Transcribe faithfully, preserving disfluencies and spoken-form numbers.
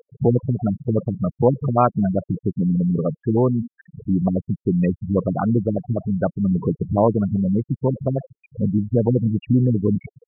Vortrag nach Vortrag nach Vortrag, und dann gab es eine Moderation, die meistens den nächsten Vortrag angesagt hat, und gab es noch eine kurze Pause, und dann kam der nächste Vortrag. Und dieses Jahr wollten die Schüler so